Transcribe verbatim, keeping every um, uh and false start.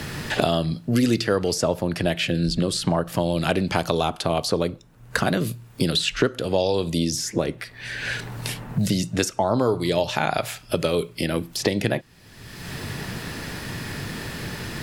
Um, really terrible cell phone connections, no smartphone. I didn't pack a laptop. So like kind of, you know, stripped of all of these, like these, this armor we all have about, you know, staying connected.